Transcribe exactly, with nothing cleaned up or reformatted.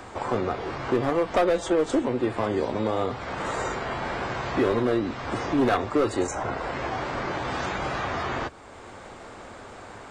困难。比方说，大概只有这种地方有那么有那么一两个阶材。